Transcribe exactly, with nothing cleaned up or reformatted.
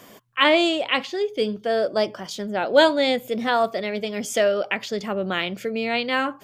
I actually think the, like, questions about wellness and health and everything are so actually top of mind for me right now.